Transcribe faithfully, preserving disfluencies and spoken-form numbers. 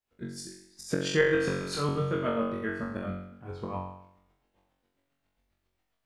share this episode with them. I'd love to hear from them as well.